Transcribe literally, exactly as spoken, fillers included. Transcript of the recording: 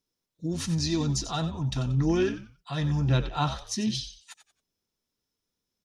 rufen Sie uns an unter null einhundertachtzig